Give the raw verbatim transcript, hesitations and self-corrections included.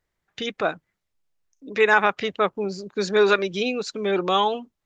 Pipa. Empinava pipa com os, com os meus amiguinhos, com meu irmão.